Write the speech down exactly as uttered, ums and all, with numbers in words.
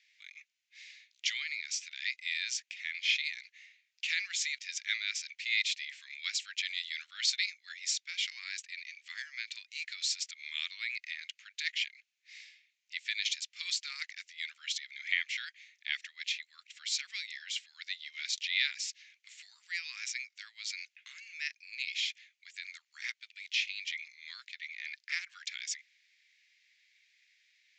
Joining us today is Ken Sheehan. Ken received his M S and P H D from West Virginia University, where he specialized in environmental ecosystem modeling and prediction. He finished his postdoc at the University of New Hampshire, after which he worked for several years for the U S G S, before realizing there was an unmet niche within the rapidly changing marketing and advertising